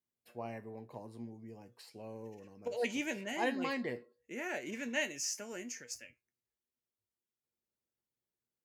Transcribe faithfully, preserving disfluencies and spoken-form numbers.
That's why everyone calls the movie like slow and all that. But like stuff. Even then, I didn't like, mind it. Yeah, even then, it's still interesting.